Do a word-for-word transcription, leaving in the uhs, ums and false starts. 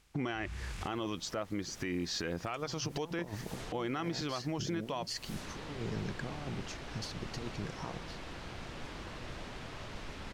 Έχουμε άνοδο της στάθμης της ε, θάλασσας, οπότε ο ενάμισι βαθμός είναι το απ.